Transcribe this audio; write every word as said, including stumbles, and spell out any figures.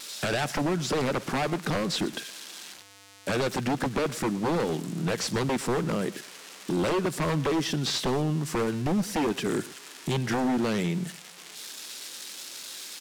And afterwards they had a private concert. And that the Duke of Bedford will, next Monday fortnight, lay the foundation stone for a new theater in Drury Lane.